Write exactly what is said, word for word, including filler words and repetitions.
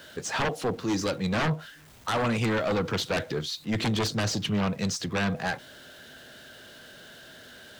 If it's helpful, please let me know. I want to hear other perspectives. You can just message me on Instagram at